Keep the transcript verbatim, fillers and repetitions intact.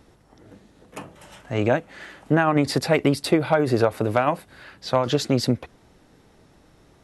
There you go. Now I need to take these two hoses off of the valve, so I'll just need some